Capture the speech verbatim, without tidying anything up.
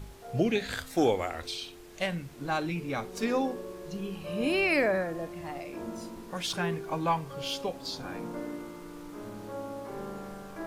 Moedig voorwaarts. En La Lydia Til, die heerlijkheid, waarschijnlijk al lang gestopt zijn.